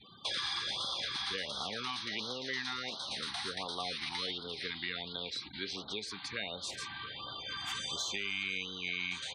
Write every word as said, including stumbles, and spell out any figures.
Yeah, I don't know if you can hear me or not. I'm not sure how loud the volume is going to be on this. This is just a test to see